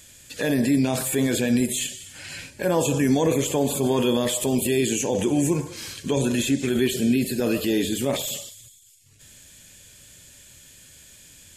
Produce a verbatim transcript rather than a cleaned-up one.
En in die nacht vingen zij niets. En als het nu morgenstond geworden was, stond Jezus op de oever, doch de discipelen wisten niet dat het Jezus was.